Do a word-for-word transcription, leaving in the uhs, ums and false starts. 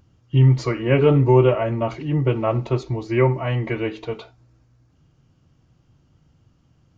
Ihm zu Ehren wurde ein nach ihm benanntes Museum eingerichtet.